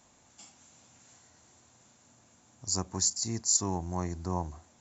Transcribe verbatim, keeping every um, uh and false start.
запусти цу мой дом